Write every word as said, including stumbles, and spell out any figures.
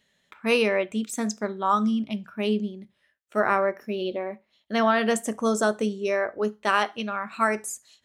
prayer, a deep sense for longing and craving for our Creator. And I wanted us to close out the year with that in our hearts,